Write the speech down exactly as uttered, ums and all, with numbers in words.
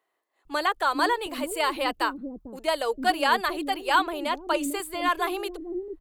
मला कामाला निघायचे आहे आता! उद्या लवकर या नाहीतर या महिन्यात पैसेच देणार नाही मी तु